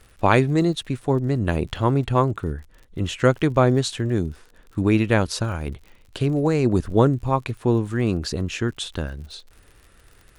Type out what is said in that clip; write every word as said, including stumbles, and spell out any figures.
Five minutes before midnight, Tommy Tonker, instructed by Mister Newth, who waited outside, came away with one pocketful of rings and shirt studs.